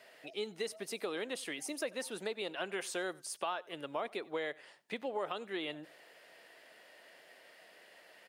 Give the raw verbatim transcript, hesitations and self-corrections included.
In this particular industry, it seems like this was maybe an underserved spot in the market where people were hungry and